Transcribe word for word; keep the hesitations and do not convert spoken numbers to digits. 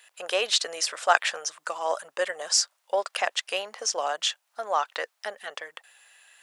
Engaged in these reflections of gall and bitterness, old Ketch gained his lodge, unlocked it, and entered.